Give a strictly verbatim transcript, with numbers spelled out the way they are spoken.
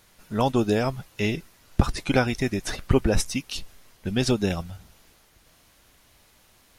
L'endoderme et, particularité des triploblastiques, le mésoderme.